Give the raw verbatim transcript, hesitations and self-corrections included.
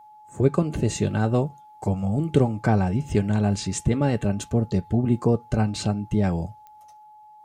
Fue concesionado como un troncal adicional al sistema de transporte público Transantiago.